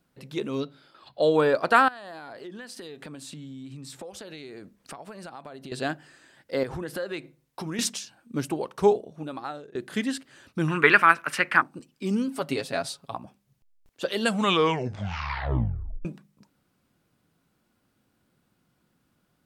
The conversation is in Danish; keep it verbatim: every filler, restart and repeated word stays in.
det giver noget. Og, øh, og der er Elnas, kan man sige, hendes fortsatte fagforeningsarbejde i D S R. Øh, hun er stadigvæk kommunist med stort K. Hun er meget øh, kritisk, men hun vælger faktisk at tage kampen inden for D S R's rammer. Så Elna, hun har lavet